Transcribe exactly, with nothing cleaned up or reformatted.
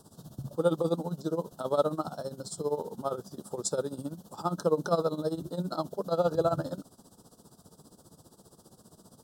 kulal badan oo jiro abaarana ay nasoo maaragtay fool saaran yihiin waxaan kaloo ka hadalnay in aan ku dhaqaaqi laana in